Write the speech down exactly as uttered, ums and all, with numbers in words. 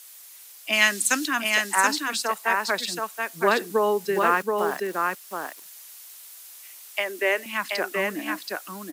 And sometimes and to ask sometimes yourself, to that, ask question, yourself that question, what role did what I role play? did I play? And then have to and then own have it. to own it.